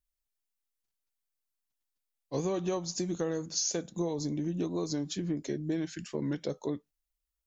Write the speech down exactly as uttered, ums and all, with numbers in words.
Although jobs typically have set goals, individual goals and achievement can benefit from meta-coaching.